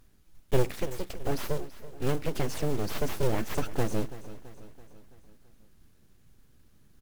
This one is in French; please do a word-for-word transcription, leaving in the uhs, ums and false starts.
Il critique aussi l'implication de Cécile Sarkozy